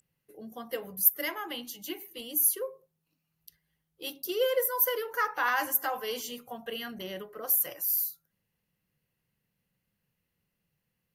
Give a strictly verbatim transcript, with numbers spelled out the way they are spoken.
um conteúdo extremamente difícil e que eles não seriam capazes, talvez, de compreender o processo.